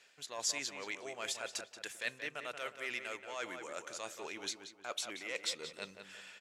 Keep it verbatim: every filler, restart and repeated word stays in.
last season where we almost had to, to defend him, and I don't really know why we were, because I thought he was absolutely excellent. And